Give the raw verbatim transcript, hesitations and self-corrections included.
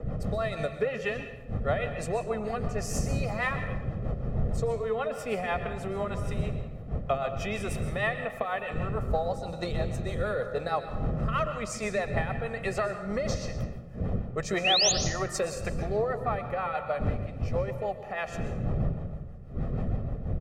explain. The vision, right, is what we want to see happen. So what we want to see happen is we want to see uh, Jesus magnified in River Falls into the ends of the earth. And now, how do we see that happen is our mission, which we have over here, which says to glorify God by making joyful, passionate